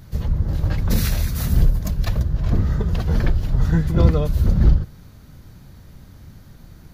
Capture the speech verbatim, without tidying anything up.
No, no.